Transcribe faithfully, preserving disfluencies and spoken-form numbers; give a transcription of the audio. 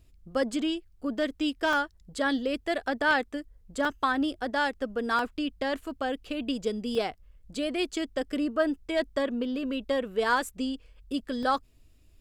बज्जरी, कुदरती घाऽ जां लेतर अधारत जां पानी अधारत बनावटी टर्फ पर खेढी जंदी ऐ, जेह्‌दे च तकरीबन तेअत्तर मिलीमीटर व्यास दी इक लाॅक